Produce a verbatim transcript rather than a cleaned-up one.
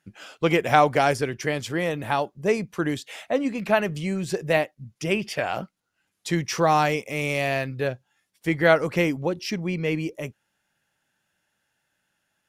Look at how guys that are transferring, how they produce. And you can kind of use that data to try and figure out, okay, what should we maybe